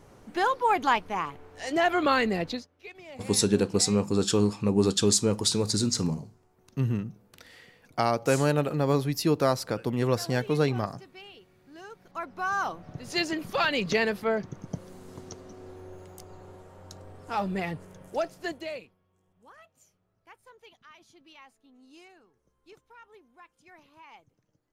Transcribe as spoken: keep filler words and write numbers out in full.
billboard like that. Never mind that. Just give me a... V podstatě takhle jsem jako začal, nebo začali jsme jako s těma cizincema, no. Mhm. A to je moje navazující otázka, to mě vlastně jako zajímá. This isn't funny, Jennifer. Oh man, what's the date? What? That's something I should be asking you. You've probably wrecked your head.